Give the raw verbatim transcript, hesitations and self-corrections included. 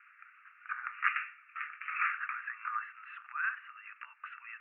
Everything nice and square so that your box or your